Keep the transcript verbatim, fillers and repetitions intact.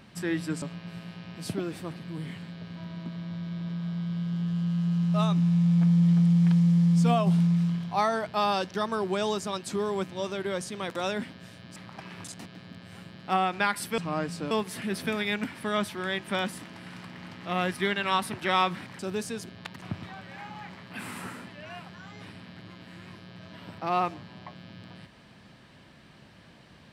Stage this. It's really fucking weird. Um. So, our uh, drummer Will is on tour with Lothar Do I See My Brother. Uh, Max Fields is filling in for us for Rainfest. Uh, he's doing an awesome job. So this is. Um.